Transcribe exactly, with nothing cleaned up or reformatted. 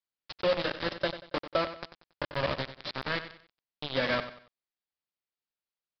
Historia esta importante como la de Melquisedec y Agar.